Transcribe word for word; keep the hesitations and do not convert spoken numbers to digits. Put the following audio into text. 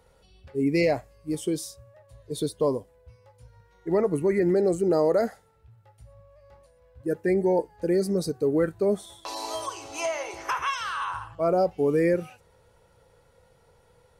de idea. Y eso es, eso es todo. Y bueno, pues voy en menos de una hora. Ya tengo tres macetohuertos. Muy bien. ¡Ja, ja! Para poder